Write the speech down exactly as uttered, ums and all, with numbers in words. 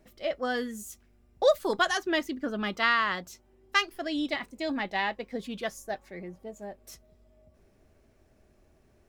It was awful, but that's mostly because of my dad. Thankfully, you don't have to deal with my dad because you just slept through his visit.